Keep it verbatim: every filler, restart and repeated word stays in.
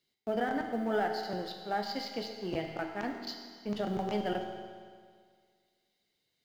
Podran acumular-se les places que estiguen vacants fins al moment de la